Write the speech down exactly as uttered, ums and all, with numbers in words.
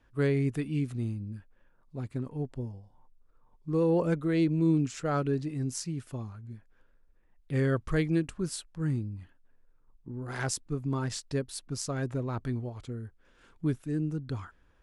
Grey the evening, like an opal, lo, a grey moon shrouded in sea fog, air pregnant with spring, rasp of my steps beside the lapping water, within the dark.